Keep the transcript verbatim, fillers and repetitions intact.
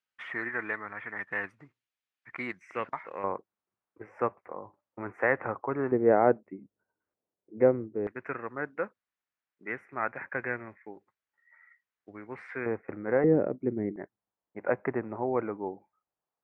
الشريرة اللي هي ما لهاش انعكاس دي، أكيد بالضبط صح؟ آه، بالضبط آه، ومن ساعتها كل اللي بيعدّي جنب بيت الرماد ده بيسمع ضحكة جاية من فوق، وبيبُص في المراية قبل ما ينام، يتأكد إن هو اللي جوّه.